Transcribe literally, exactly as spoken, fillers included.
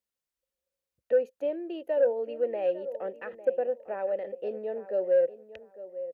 Does dim byd ar ôl ei wneud ond ateb yr athrawon yn uniongywir.